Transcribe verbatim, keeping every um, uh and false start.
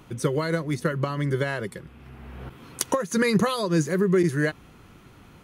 And so why don't we start bombing the Vatican? Of course, the main problem is everybody's reacting